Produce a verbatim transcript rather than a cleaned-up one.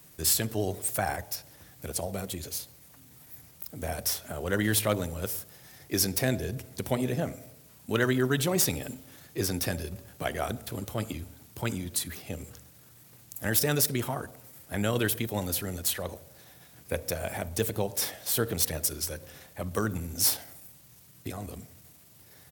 the simple fact that it's all about Jesus. That uh, whatever you're struggling with is intended to point you to him. Whatever you're rejoicing in is intended by God to point you, point you to him. I understand this can be hard. I know there's people in this room that struggle, that uh, have difficult circumstances, that have burdens beyond them.